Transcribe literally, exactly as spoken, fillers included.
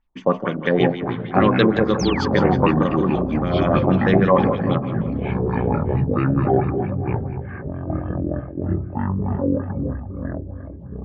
الفترة الجاية. أنا قدامي كذا كورس كده بفكر أخده، فأنت إيه رأيك بقى؟